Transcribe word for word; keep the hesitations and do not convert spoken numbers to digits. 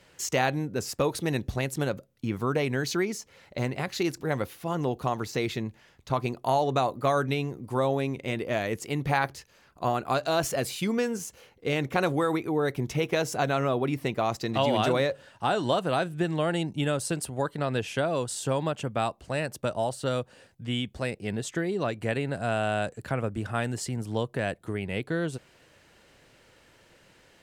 Stadden, the spokesman and plantsman of Everde Nurseries. And actually, it's, we're going to have a fun little conversation talking all about gardening, growing, and uh, its impact on us as humans and kind of where we where it can take us. I don't know. What do you think, Austin? Did oh, you enjoy I, it? I love it. I've been learning, you know, since working on this show, so much about plants, but also the plant industry, like getting a kind of a behind-the-scenes look at Green Acres.